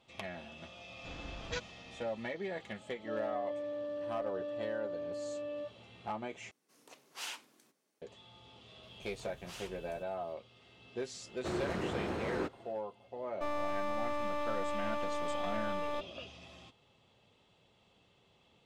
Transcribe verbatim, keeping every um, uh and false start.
can. So maybe I can figure out how to repair this. I'll make sure in case I can figure that out. This this is actually an air core coil, and the one from the Curtis Mantis was iron core.